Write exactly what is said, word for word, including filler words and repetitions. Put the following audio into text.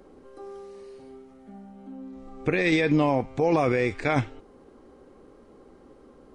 Pre jedno pola veka